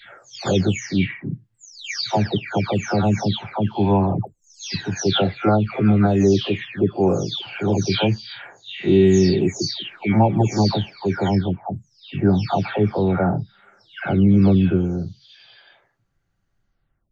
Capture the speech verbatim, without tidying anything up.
euh, depuis cent quarante pour cent pour euh, pour ces tâches-là, comment on allait calculer pour, euh, pour ce genre de tâches. Et, et c'est, moi, moi, je m'en passe pour quarante pour cent. Après, il faut avoir un, un minimum de,